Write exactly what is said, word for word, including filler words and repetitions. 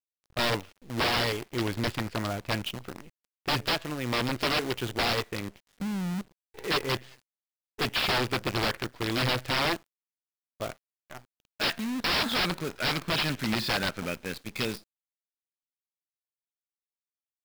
of why it was missing some of that tension for me. There's definitely moments of it, which is why I think mm. it, it's, it shows that the director clearly has talent. But, yeah. I also have a, I have a question for you, Sadaf, about this, because